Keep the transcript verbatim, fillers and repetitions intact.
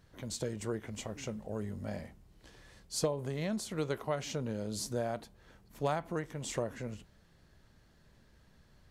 can stage reconstruction, or you may. So the answer to the question is that flap reconstruction